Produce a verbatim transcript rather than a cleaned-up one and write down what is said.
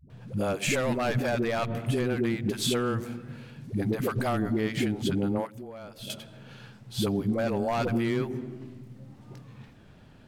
Uh, Cheryl and I have had the opportunity to serve in different congregations in the Northwest, so we've met a lot of you.